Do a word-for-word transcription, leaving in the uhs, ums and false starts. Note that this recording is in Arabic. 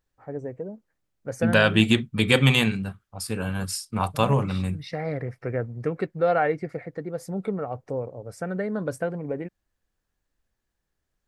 حاجه زي كده. بس ده انا بيجيب بيجيب منين ده عصير اناناس، من عطار ولا مش منين؟ مش عارف بجد، انت ممكن تدور على اليوتيوب في الحته دي، بس ممكن من العطار اه. بس انا دايما بستخدم البديل